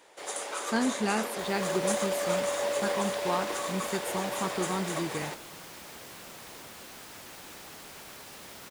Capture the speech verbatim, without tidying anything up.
cinq place Jacques de Montesson, cinquante-trois mille sept cents Saint-Aubin-du-Désert